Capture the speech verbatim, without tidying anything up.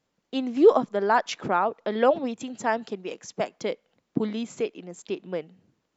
in view of the large crowd a long waiting time can be expected police said in a statement